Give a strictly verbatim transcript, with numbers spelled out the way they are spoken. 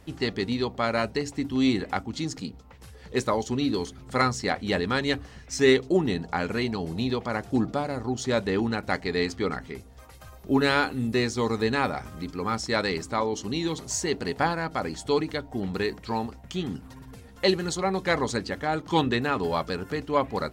pedido para destituir a Kuczynski. Estados Unidos, Francia y Alemania se unen al Reino Unido para culpar a Rusia de un ataque de espionaje. Una desordenada diplomacia de Estados Unidos se prepara para histórica cumbre Trump-Kim. El venezolano Carlos El Chacal, condenado a perpetua por